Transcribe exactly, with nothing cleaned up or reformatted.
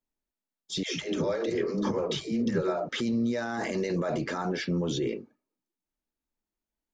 Sie steht heute im Cortile della Pigna in den Vatikanischen Museen.